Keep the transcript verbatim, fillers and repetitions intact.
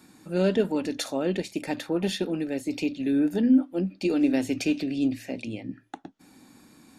Würde wurde Troll durch die Katholische Universität Löwen und die Universität Wien verliehen.